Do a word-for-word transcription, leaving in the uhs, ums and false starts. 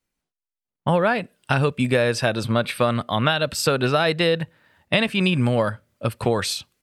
All right, I hope you guys had as much fun on that episode as I did. And if you need more, of course,